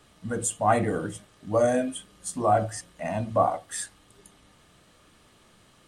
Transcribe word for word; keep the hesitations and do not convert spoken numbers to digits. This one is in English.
with spiders, worms, slugs and bugs.